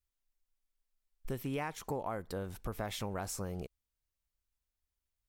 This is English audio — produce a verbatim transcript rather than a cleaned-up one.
The theatrical art of professional wrestling